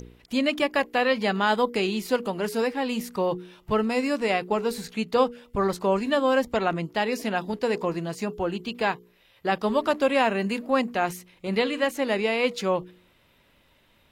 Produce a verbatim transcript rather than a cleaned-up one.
tiene que acatar el llamado que hizo el Congreso de Jalisco por medio de acuerdo suscrito por los coordinadores parlamentarios en la Junta de Coordinación Política. La convocatoria a rendir cuentas en realidad se le había hecho